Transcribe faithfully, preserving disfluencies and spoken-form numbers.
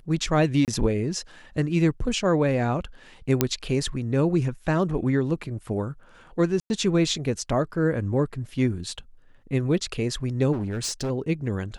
We try these ways and either push our way out, in which case we know we have found what we are looking for, or the situation gets darker and more confused, in which case we know we are still ignorant.